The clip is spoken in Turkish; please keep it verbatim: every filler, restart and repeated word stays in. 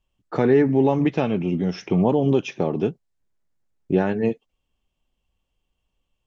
Kaleyi bulan bir tane düzgün şutum var. Onu da çıkardı. Yani